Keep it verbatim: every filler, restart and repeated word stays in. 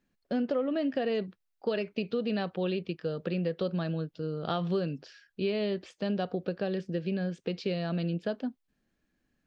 într-o lume în care corectitudinea politică prinde tot mai mult avânt, e stand-up-ul pe cale să devină specie amenințată?